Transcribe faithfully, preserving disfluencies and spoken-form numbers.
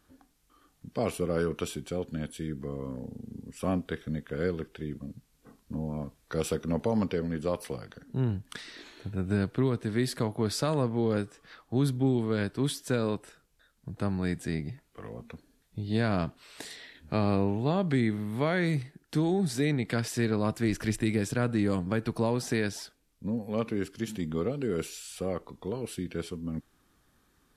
Pārsvarā jau tas ir celtniecība, santehnika, elektrība, no, kā saka, no pamatiem līdz atslēgai. Mm. Tad, proti, visu kaut ko salabot, uzbūvēt, uzcelt un tam līdzīgi. Protu. Jā. Uh, labi, vai tu zini, kas ir Latvijas Kristīgais radio, vai tu klausies? Nu, Latvijas Kristīgo radio es sāku klausīties apmēram